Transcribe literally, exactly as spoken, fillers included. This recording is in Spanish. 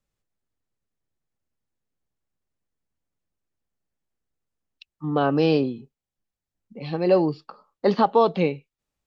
Mamey, déjame lo busco. El zapote.